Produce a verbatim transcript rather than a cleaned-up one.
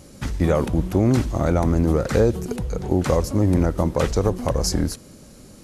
իրար ուտում, այլ ամենուր է էդ ու կարծում եմ հիմնական պատճառը փառասիրություն։